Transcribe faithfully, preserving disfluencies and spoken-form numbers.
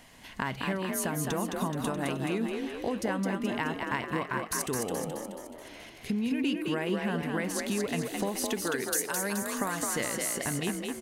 at herald sun dot com dot a u or download the app at your app store. Community greyhound rescue and foster groups are in crisis amid